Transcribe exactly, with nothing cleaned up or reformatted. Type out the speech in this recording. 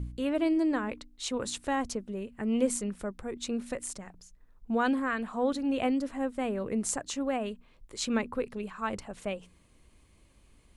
Even in the night, she watched furtively and listened for approaching footsteps, one hand holding the end of her veil in such a way that she might quickly hide her face.